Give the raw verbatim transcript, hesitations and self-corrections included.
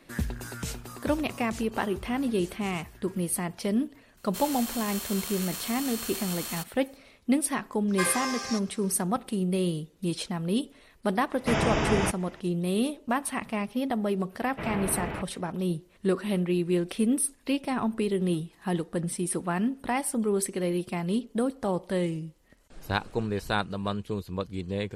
ក្រុមអ្នកការពារបរិស្ថាននិយាយថាទូកនេសាទចិនកំពុងបំផ្លាញធនធានមច្ឆានៅភាគខាងលិចអាហ្វ្រិកនិងសហគមន៍នេសាទនៅក្នុងឈូងសមុទ្រគីណេនាឆ្នាំនេះបណ្ដាប្រទេសជាប់ឈូងសមុទ្រគីណេបានសហការគ្នាដើម្បីបង្ក្រាបការនេសាទខុសច្បាប់នេះលោក Henry Wilkins រាយការណ៍អំពីរឿងនេះហើយលោក ពិន ស៊ីសុវណ្ណប្រែសម្រួលសេចក្តីរាយការណ៍នេះដូចតទៅសហគមន៍នេសាទតំបន់ឈូងសមុទ្រគីណេ